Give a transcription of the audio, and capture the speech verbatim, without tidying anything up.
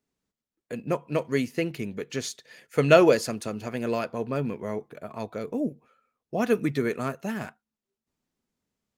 And not not rethinking, but just from nowhere sometimes having a light bulb moment where I'll I'll go, "Oh, why don't we do it like that?"